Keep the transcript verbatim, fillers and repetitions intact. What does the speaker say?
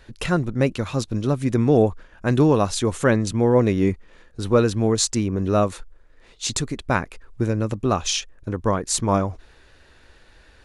can but make your husband love you the more, and all us your friends more honour you, as well as more esteem and love." She took it back with another blush and a bright smile.